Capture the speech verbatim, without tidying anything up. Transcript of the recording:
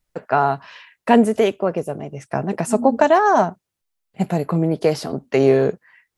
とか感じていくわけじゃないですか。なんかそこからやっぱりコミュニケーションっていう